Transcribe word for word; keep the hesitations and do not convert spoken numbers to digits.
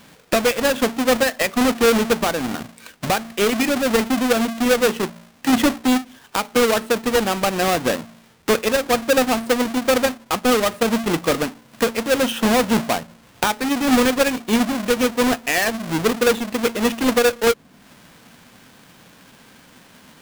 তবে এটা সত্যি কথা এখনো কেউ নিতে পারেন না। বাট এই ভিডিওতে দেখে দিব আমি কিভাবে সত্যি সত্যি আপনার হোয়াটসঅ্যাপ থেকে নাম্বার নেওয়া যায়। তো এটা করতে হলে ফার্স্ট অফ অল কি করবেন, আপনার হোয়াটসঅ্যাপে ক্লিক করবেন। তো এটা হলো সহজ উপায়। আপনি যদি মনে করেন ইউটিউব দেখে কোনো অ্যাপ গুগল প্লে স্টোর থেকে ইনস্টল করে